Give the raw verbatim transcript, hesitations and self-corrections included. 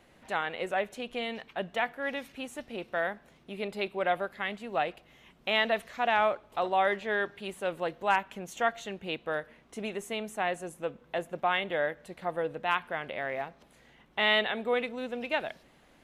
done is I've taken a decorative piece of paper, you can take whatever kind you like, and I've cut out a larger piece of like black construction paper to be the same size as the, as the binder to cover the background area. And I'm going to glue them together.